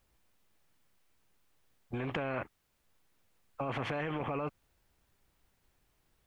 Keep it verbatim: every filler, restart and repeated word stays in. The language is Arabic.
ان انت اه ففاهم وخلاص.